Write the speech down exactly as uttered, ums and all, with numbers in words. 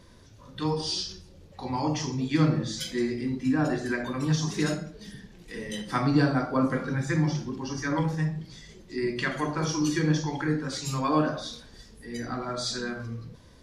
dos coma ocho millones de entidades de la economía social, eh, familia a la cual pertenecemos, el Grupo Social once, eh, que aportan soluciones concretas, innovadoras eh, a las eh,